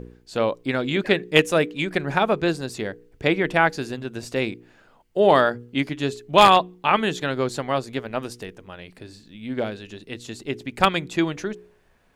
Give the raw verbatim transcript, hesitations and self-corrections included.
So, you know, you can, it's like you can have a business here, pay your taxes into the state, or you could just, well, I'm just going to go somewhere else and give another state the money because you guys are just, it's just, it's becoming too intrusive.